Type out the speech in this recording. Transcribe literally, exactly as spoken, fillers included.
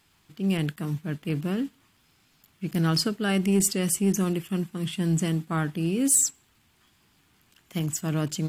and comfortable. We can also apply these dresses on different functions and parties. Thanks for watching.